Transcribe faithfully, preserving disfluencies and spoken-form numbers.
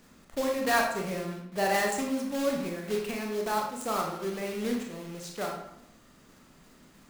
pointed out to him that as he was born here, he can, without dishonor, remain neutral in the struggle.